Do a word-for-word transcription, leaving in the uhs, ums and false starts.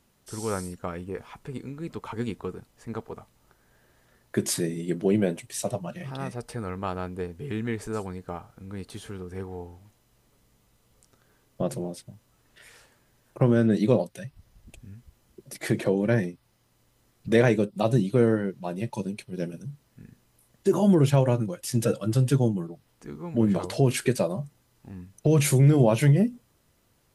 들고 다니니까 이게 핫팩이 은근히 또 가격이 있거든 생각보다. 그치. 이게 모이면 좀 비싸단 말이야, 하나 이게. 자체는 얼마 안 하는데 매일매일 쓰다 보니까 은근히 지출도 되고. 맞아, 맞아. 그러면은 이건 어때? 음? 그 겨울에 내가 이거 나는 이걸 많이 했거든. 겨울 되면은 음. 뜨거운 물로 샤워를 하는 거야. 진짜 완전 뜨거운 물로. 뜨거운 물 몸이 막 샤워. 더워 죽겠잖아. 음. 더워 죽는 와중에